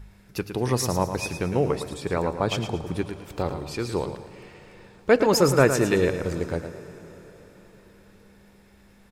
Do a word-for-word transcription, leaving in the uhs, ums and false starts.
Это тоже сама по себе новость. У сериала «Паченко» будет второй сезон. Поэтому создатели развлекательных